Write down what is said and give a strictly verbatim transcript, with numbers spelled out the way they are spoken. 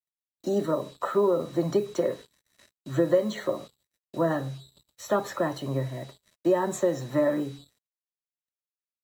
evil, cruel, vindictive, revengeful, well, stop scratching your head. The answer is very